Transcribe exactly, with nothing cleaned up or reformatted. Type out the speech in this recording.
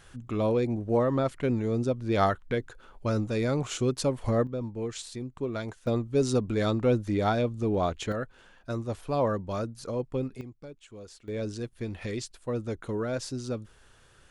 glowing warm afternoons of the Arctic, when the young shoots of herb and bush seem to lengthen visibly under the eye of the watcher, and the flower buds open impetuously as if in haste for the caresses of